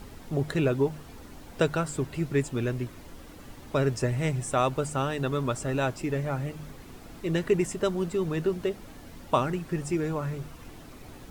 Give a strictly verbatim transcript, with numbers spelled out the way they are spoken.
मूंखे लॻो त का सुठी फ्रिज मिलंदी, पर जंहिं हिसाब सां इन में मसइला अची रहिया आहिनि, इन खे ॾिसी त मुंहिंजी उमेदुनि ते पाणी फिरजी वियो आहे।